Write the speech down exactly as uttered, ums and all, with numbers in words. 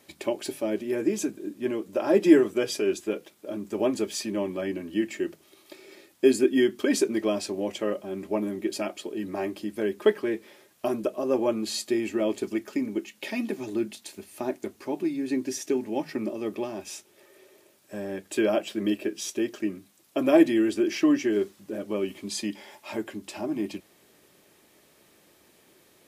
detoxified. Yeah, these are, you know, the idea of this is that, and the ones I've seen online on YouTube, is that you place it in the glass of water and one of them gets absolutely manky very quickly and the other one stays relatively clean, which kind of alludes to the fact they're probably using distilled water in the other glass uh, to actually make it stay clean. And the idea is that it shows you, uh, well, you can see how contaminated